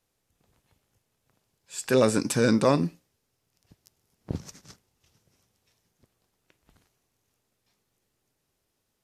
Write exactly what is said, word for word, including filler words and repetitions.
Still hasn't turned on.